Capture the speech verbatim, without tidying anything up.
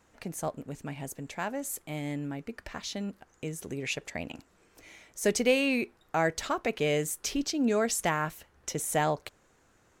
consultant with my husband, Travis, and my big passion is leadership training. So today our topic is teaching your staff to sell.